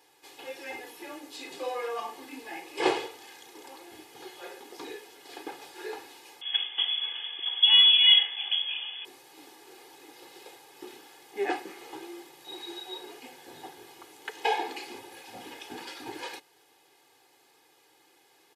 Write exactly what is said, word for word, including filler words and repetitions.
tutorial on pudding making. Yeah.